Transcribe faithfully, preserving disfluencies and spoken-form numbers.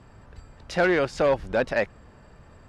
tell yourself that I